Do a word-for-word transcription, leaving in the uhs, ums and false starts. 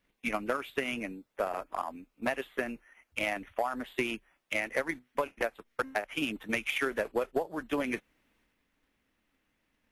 you know, nursing and uh, um, medicine and pharmacy and everybody that's a part of that team to make sure that what, what we're doing is